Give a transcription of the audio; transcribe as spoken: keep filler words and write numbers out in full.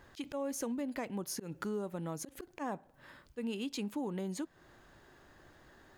Chị tôi sống bên cạnh một xưởng cưa và nó rất phức tạp. Tôi nghĩ chính phủ nên giúp